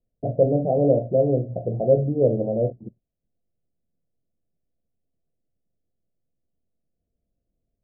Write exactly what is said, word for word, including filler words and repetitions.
أحسن ناس عملوا أفلام والح- الحاجات دي ولا ملهاش؟